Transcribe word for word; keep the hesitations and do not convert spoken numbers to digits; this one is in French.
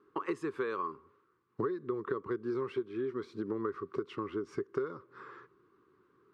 S F R. Oui, donc après dix ans chez G E, je me suis dit, bon, bah, il faut peut-être changer de secteur.